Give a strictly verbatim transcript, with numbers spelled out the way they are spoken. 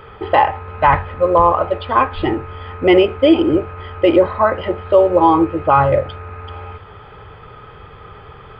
Back to the law of attraction. Many things that your heart has so long desired.